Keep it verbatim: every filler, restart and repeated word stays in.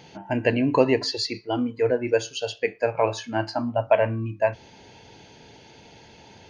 Mantenir un codi accessible millora diversos aspectes relacionats amb la perennitat.